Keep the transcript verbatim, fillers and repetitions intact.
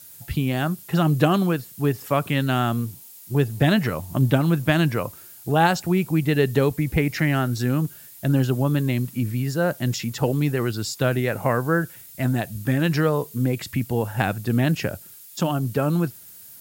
p m because I'm done with with fucking um with Benadryl. I'm done with Benadryl. Last week we did a dopey Patreon Zoom, and there's a woman named Evisa, and she told me there was a study at Harvard and that Benadryl makes people have dementia. So I'm done with